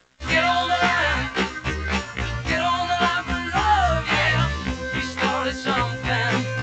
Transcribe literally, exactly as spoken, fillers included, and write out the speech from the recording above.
Get on the line. Get on the line for love, yeah. We started something.